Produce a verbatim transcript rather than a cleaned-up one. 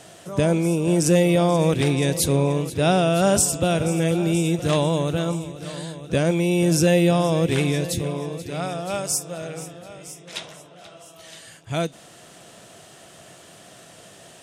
دمیز یاری تو دست بر نمیدارم، دمیز یاری تو دست بر حد